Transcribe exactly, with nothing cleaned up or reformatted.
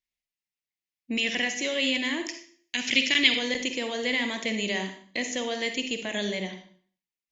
Migrazio gehienak Afrikan hegoaldetik hegoaldera ematen dira, ez hegoaldetik iparraldera.